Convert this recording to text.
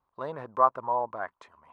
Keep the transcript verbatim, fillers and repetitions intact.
Lena had brought them all back to me.